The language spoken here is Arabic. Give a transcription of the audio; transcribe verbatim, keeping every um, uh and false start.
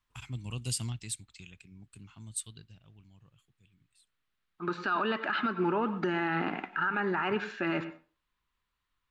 احمد مراد ده سمعت اسمه كتير، لكن ممكن محمد صادق ده اول مره اخد بالي من اسمه. بص هقول لك احمد مراد، آه، عمل عارف آه،